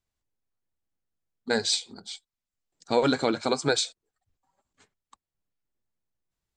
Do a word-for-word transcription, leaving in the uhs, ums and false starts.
ماشي ماشي. هقول لك هقول لك خلاص ماشي.